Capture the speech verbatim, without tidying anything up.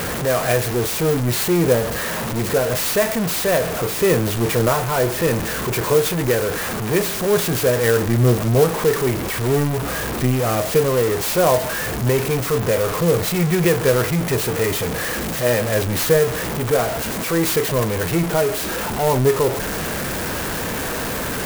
Now, as it goes through, you see that you've got a second set of fins, which are not high fin, which are closer together. This forces that air to be moved more quickly through the uh, fin array itself, making for better cooling. So you do get better heat dissipation. And as we said, you've got three six millimeter heat pipes, all nickel